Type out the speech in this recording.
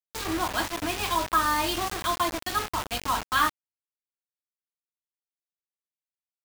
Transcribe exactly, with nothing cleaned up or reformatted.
ฉันบอกว่าฉันไม่ได้เอาไปถ้าฉันเอาไปฉันก็ต้องขอไปก่อนป่ะ